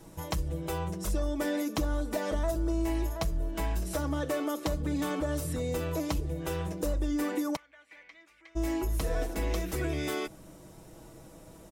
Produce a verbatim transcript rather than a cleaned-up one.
So many girls that I meet, some of them are fake behind the scene. Baby, you the one that set me free, set me free.